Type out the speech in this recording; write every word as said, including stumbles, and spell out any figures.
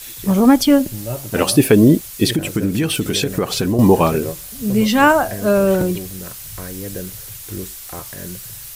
Bonjour Mathieu. Alors Stéphanie, est-ce que tu peux nous dire ce que c'est que le harcèlement moral ? Déjà, euh,